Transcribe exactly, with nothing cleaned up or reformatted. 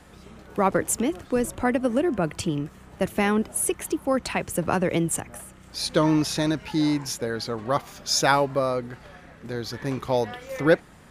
Robert Smith was part of a litterbug team that found sixty-four types of other insects. Stone centipedes, there's a rough sow bug, there's a thing called thrip,